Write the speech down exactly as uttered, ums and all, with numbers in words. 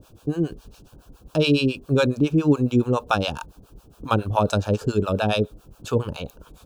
อืม ไอ้เงินที่พี่วุ้นยืมเราไปอะ มันพอจะใช้คืนเราได้ช่วงไหนอะ?